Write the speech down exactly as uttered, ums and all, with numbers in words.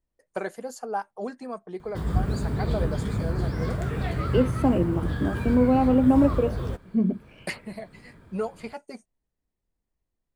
¿Te refieres a la última película que acaban de sacar, la de la Sociedad de la Nieve? Esa misma, no soy muy buena con los nombres, pero eso. No, fíjate